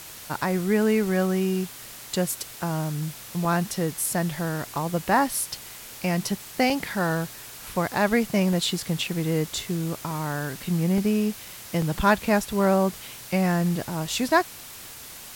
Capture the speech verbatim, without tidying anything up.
I really, really just um, want to send her all the best and to thank her for everything that she's contributed to our community in the podcast world. And uh, she's not